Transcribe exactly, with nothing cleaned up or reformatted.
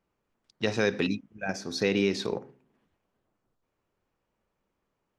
ya sea de películas o series o...